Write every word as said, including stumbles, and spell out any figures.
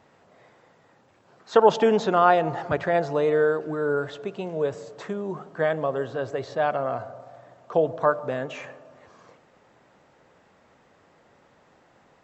Several students and I and my translator were speaking with two grandmothers as they sat on a cold park bench.